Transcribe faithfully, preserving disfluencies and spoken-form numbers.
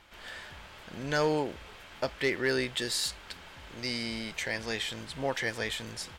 No update really, just the translations, more translations